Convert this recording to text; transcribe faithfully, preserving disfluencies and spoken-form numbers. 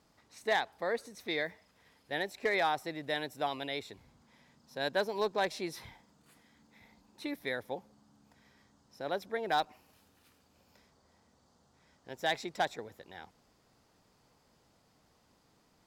step. First it's fear, then it's curiosity, then it's domination. So it doesn't look like she's too fearful. So let's bring it up. Let's actually touch her with it now.